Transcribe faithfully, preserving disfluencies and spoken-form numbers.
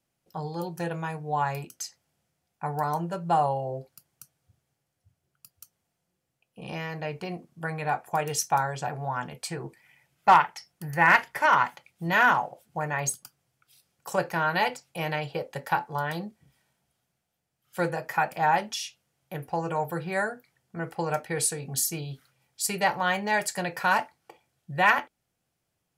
a little bit of my white around the bow. And I didn't bring it up quite as far as I wanted to. But that cut, now when I click on it and I hit the cut line for the cut edge and pull it over here, I'm going to pull it up here so you can see. See that line there? It's going to cut. That